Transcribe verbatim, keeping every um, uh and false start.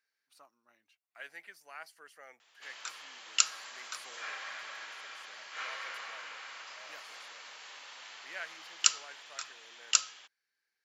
something range. I think his last first round pick was Nate Solder. Yeah. But yeah, he was going to take Elijah Tucker, and then